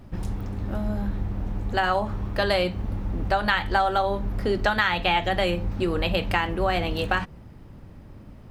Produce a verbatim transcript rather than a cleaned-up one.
เออแล้วก็เลยเจ้านายเราเราคือเจ้านายแกก็เลยอยู่ในเหตุการณ์ด้วยอะไรอย่างงี้ป่ะ